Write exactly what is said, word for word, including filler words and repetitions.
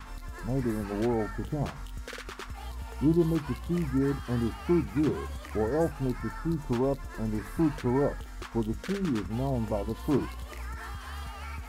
Might in the world to come. Either make the tree good and its fruit good, or else make the tree corrupt and its fruit corrupt, for the tree is known by the fruit.